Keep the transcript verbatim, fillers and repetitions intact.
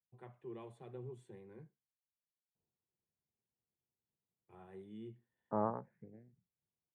capturar o Saddam Hussein, né? Aí, Ah, sim.